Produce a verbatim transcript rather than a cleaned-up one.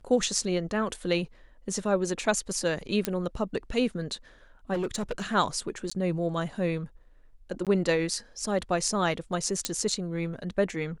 Cautiously and doubtfully, as if I was a trespasser even on the public pavement, I looked up at the house which was no more my home, at the windows, side by side, of my sister's sitting-room and bedroom,